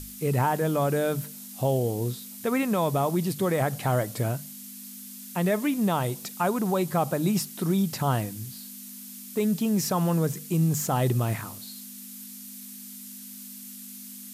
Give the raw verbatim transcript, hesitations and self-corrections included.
It had a lot of holes that we didn't know about. We just thought it had character. And every night, I would wake up at least three times thinking someone was inside my house.